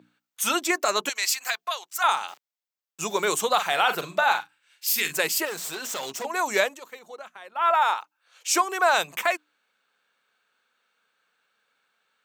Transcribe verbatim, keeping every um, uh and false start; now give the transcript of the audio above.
直接打到对面心态爆炸。如果没有抽到海拉怎么办？现在限时首充六元就可以获得海拉啦！兄弟们，开！